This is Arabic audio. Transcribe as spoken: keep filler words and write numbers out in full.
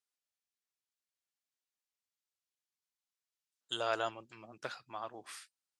لا، لا، من منتخب معروف.